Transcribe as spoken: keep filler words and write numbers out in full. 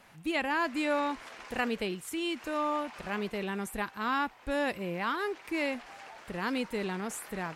via radio, tramite il sito, tramite la nostra app e anche tramite la nostra